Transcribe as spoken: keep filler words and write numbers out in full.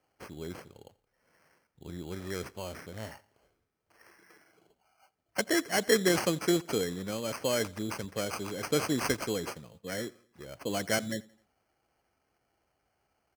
situational. What, you, what is your response to that? I think I think there's some truth to it, you know, as far as do impresses, especially situational, right? Yeah. So like I meant.